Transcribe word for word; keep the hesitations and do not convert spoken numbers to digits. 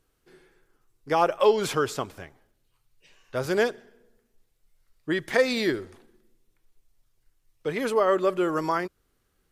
God owes her something, doesn't it? Repay you. But here's what I would love to remind